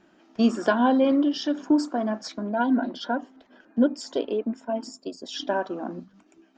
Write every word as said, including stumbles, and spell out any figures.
Die saarländische Fußballnationalmannschaft nutzte ebenfalls dieses Stadion.